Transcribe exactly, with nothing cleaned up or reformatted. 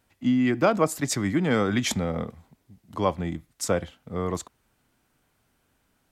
И да, двадцать третьего июня лично главный царь Роскомнадзора